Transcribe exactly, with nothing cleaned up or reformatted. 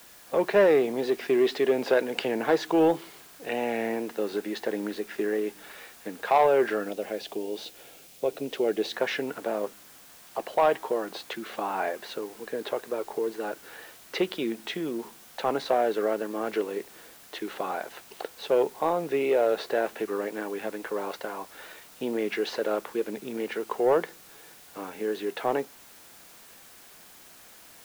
Okay, music theory students at New Canaan High School, and those of you studying music theory in college or in other high schools, welcome to our discussion about applied chords to five. So we're going to talk about chords that take you to tonicize or either modulate to five. So on the uh, staff paper right now we have in chorale style E major set up. We have an E major chord. Uh, here's your tonic